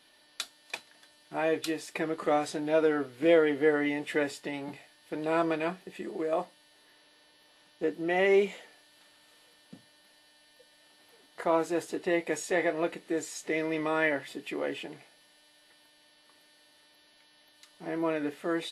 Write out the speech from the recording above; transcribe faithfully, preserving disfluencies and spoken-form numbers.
I've just come across another very, very interesting phenomena, if you will, that may cause us to take a second look at this Stanley Meyer situation. I'm one of the first